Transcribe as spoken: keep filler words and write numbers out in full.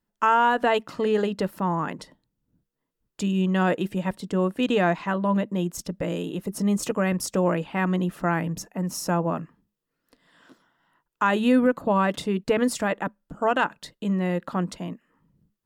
Are they clearly defined? Do you know if you have to do a video, how long it needs to be? If it's an Instagram story, how many frames, and so on? Are you required to demonstrate a product in the content?